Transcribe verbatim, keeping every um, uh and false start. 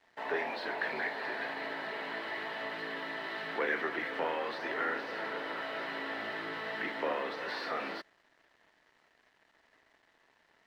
Things are connected. Whatever befalls the earth, befalls the suns.